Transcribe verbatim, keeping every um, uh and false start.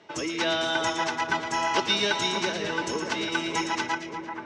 भैया दिया दिया भोजी